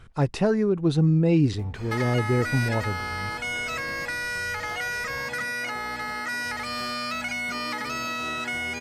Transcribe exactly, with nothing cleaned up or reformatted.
I tell you, it was amazing to arrive there from Waterbury.